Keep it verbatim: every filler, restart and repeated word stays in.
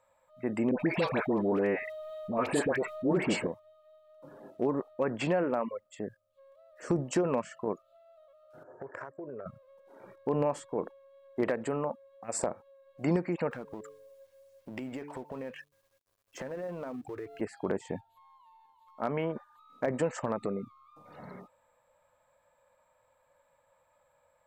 যে দীনকৃষ্ণ ঠাকুর বলে মানুষের কাছে পরিচিত, ওর অরিজিনাল নাম হচ্ছে সূর্য নস্কর। ও ঠাকুর না, ও নস্কর। এটার জন্য আশা দীনকৃষ্ণ ঠাকুর ডিজে খোকনের চ্যানেলের নাম করে কেস করেছে। আমি একজন সনাতনী,